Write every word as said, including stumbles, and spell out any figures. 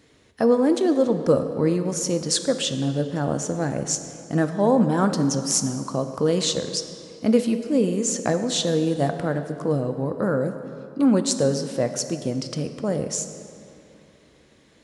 I will lend you a little book where you will see a description of a palace of ice and of whole mountains of snow called glaciers, and if you please, I will show you that part of the globe or Earth in which those effects begin to take place.